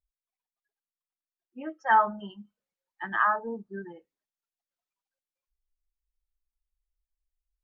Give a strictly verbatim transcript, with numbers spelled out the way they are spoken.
You tell me, and I will do it.